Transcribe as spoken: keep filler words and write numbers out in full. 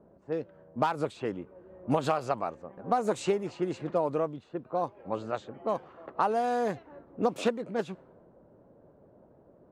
Bardzo chcieli, może aż za bardzo. Bardzo chcieli, chcieliśmy to odrobić szybko, może za szybko, ale no przebieg meczu